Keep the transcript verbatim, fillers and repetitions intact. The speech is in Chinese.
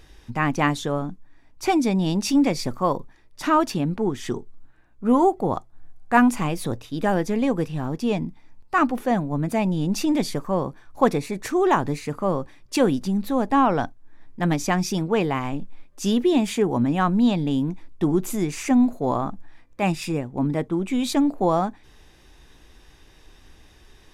大家说，趁着年轻的时候超前部署，如果刚才所提到的这六个条件，大部分我们在年轻的时候或者是初老的时候就已经做到了，那么相信未来，即便是我们要面临独自生活，但是我们的独居生活